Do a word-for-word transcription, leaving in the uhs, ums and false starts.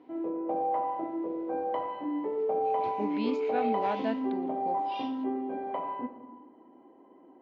Убийство младотурков.